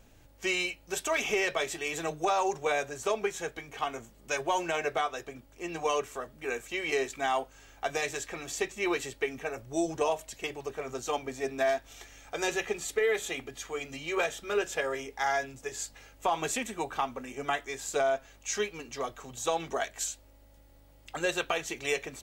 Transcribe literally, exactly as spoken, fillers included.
The, the story here basically is in a world where the zombies have been kind of, they're well known about, they've been in the world for you know, a few years now, and there's this kind of city which has been kind of walled off to keep all the kind of the zombies in there, and there's a conspiracy between the U S military and this pharmaceutical company who make this uh, treatment drug called Zombrex. And there's a, basically a conspiracy